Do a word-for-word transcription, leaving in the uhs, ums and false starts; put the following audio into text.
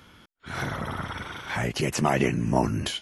Halt jetzt mal den Mund.